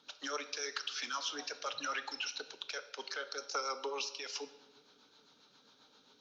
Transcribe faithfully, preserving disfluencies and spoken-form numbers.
партньорите, като финансовите партньори, които ще подкрепят българския футбол.